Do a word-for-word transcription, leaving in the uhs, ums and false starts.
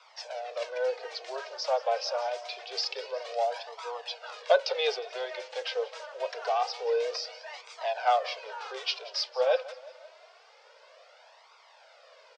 and Americans working side by side to just get running water to a village. That to me is a very good picture of what the gospel is and how it should be preached and spread.